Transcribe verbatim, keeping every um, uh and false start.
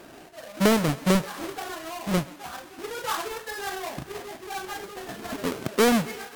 네네. 네. 네. 네. 응.